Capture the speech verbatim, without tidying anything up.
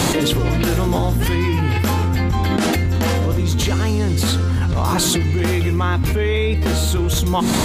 Just for a little more faith. Well, these giants are so big and my faith is so small.